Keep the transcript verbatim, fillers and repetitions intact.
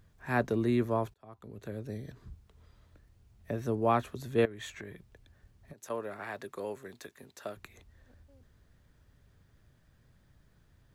I had to leave off talking with her then, as the watch was very strict, and told her I had to go over into Kentucky.